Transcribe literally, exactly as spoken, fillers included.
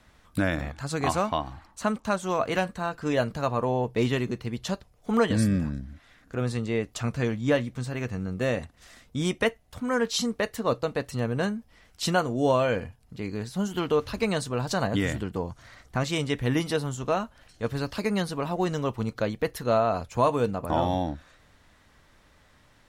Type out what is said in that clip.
네. 네, 타석에서 아하. 삼 타수 일 안타 그 안타가 바로 메이저리그 데뷔 첫 홈런이었습니다. 음. 그러면서 이제 장타율 이 할 이 푼 사리가 됐는데 이 배, 홈런을 친 배트가 어떤 배트냐면은 지난 오월 이제 그 선수들도 타격 연습을 하잖아요. 예. 투수들도 당시에 이제 벨린저 선수가 옆에서 타격 연습을 하고 있는 걸 보니까 이 배트가 좋아 보였나 봐요. 어.